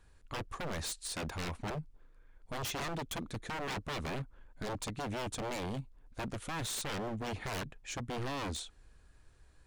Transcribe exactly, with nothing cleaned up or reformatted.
"I promised," said Halfman, "when she undertook to kill my brother, and to give you to me, that the first son we had should be hers."